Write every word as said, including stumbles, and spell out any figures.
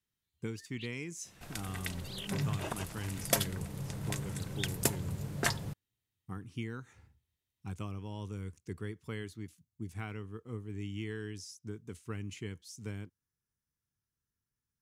Those two days, um, I thought my friends who support Liverpool who aren't here. I thought of all the, the great players we've we've had over over the years, the the friendships that